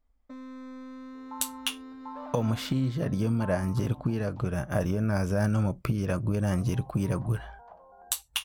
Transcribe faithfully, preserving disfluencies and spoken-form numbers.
Omushaija ari omu rangi erikwiragura ariyo nazaana omupiira gw'erangi erikwiragura.